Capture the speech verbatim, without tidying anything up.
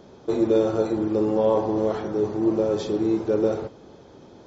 لا إله إلا الله وحده لا شريك له